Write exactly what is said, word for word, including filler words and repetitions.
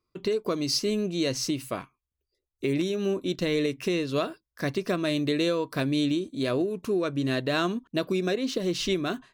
yote kwa misingi ya sifa. Elimu itaelekezwa katika maendeleo kamili ya utu wa binadamu na kuimarisha heshima